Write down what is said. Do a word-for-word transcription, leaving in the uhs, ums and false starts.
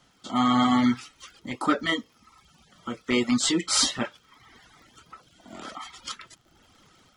um, equipment, like bathing suits. uh,